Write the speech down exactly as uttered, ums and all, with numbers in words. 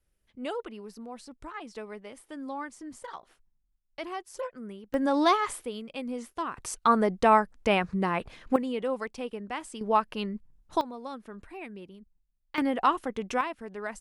Nobody was more surprised over this than Lawrence himself. It had certainly been the last thing in his thoughts on the dark, damp night when he had overtaken Bessie walking home alone from prayer meeting, and had offered to drive her the rest